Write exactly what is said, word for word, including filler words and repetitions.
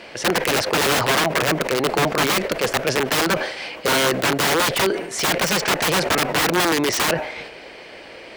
Presenta que la Escuela de Jorón, por ejemplo, que viene con un proyecto que está presentando, eh, donde han hecho ciertas estrategias para poder minimizar